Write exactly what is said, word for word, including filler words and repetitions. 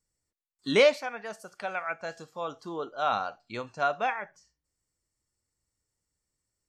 ليش انا جالس اتكلم عن تايتل فول تو الان؟ يوم تابعت